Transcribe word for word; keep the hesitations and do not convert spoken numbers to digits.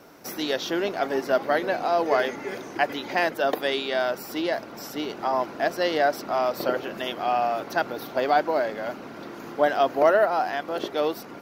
The uh, shooting of his uh, pregnant uh, wife at the hands of a uh, C C um, S A S uh, sergeant named uh, Tempest, played by Boyega. When a border uh, ambush goes